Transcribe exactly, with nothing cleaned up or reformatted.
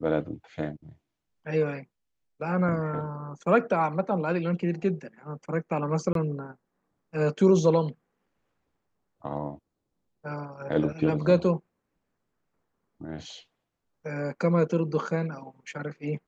بلد، انت فاهم. ايوه ايوه. لا يعني انا اتفرجت عامه على عادل امام كتير جدا، يعني انا اتفرجت على مثلا آه، طيور الظلام، اه، حلو آه، كتير الظلام. لافجاتو، ماشي. آه، كما يطير الدخان او مش عارف ايه.